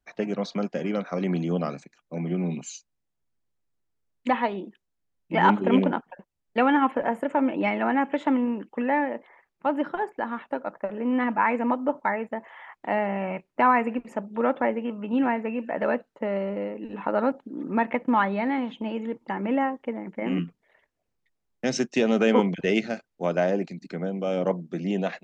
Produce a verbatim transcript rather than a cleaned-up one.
محتاج راس مال تقريبا حوالي مليون على فكره، او مليون ونص. ده حقيقي. لا مليون اكتر، ممكن مليون اكتر. لو انا هف- هصرفها من، يعني لو انا هفرشها من كلها فاضي خالص، لا هحتاج اكتر، لان انا هبقى عايزه مطبخ، وعايزه آه بتاع، وعايزه اجيب سبورات، وعايزه اجيب فينين، وعايزه اجيب ادوات آه للحضانات ماركات معينه عشان هي دي اللي بتعملها كده، يعني فاهم. امم يا ستي انا دايما بدعيها وادعي لك انت كمان بقى، يا رب لينا احنا